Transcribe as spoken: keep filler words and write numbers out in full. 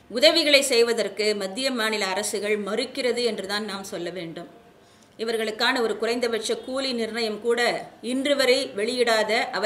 உதவிகளை செய்வதற்கு மத்திய மாநில அரசுகள் மறுக்கிறது என்றுதான் நாம் சொல்ல வேண்டும். இவர்களுக்கான ஒரு குறைந்தபட்ச கூலி நிர்ணயம் கூட இன்று வரை வெளியிடாத